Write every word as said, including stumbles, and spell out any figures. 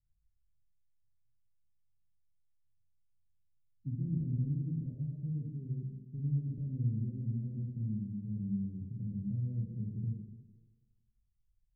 Y cuéntame, en ese trabajo, ¿qué, qué momento le dio la madre con, con el supermercado que crees?